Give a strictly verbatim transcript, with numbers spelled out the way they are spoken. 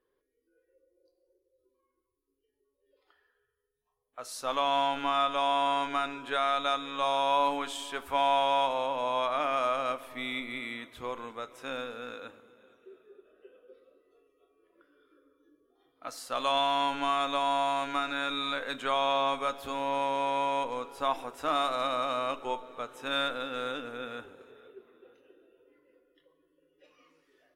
السلام على من جعل الله الشفاء في تربته. السلام على من الإجابة تحت قبته.